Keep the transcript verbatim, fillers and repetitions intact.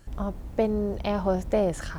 อ๋อเป็นแอร์โฮสเตสค่ะ